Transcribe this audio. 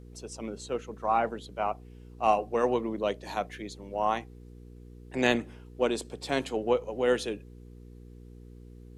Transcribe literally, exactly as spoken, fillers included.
to some of the social drivers about uh, where would we like to have trees and why. And then what is potential, what, where is it